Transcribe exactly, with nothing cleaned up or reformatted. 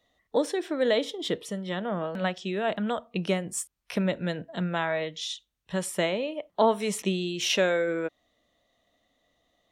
Also for relationships in general, like you, I'm not against commitment and marriage per se. Obviously show